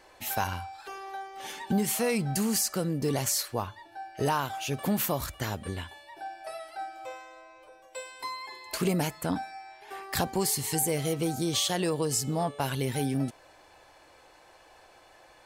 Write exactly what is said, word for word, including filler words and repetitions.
phare. Une feuille douce comme de la soie, large, confortable. Tous les matins, Crapaud se faisait réveiller chaleureusement par les rayons